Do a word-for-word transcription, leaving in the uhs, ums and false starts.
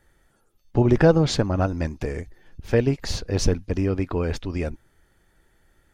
Publicado semanalmente, Felix es el periódico estudiantil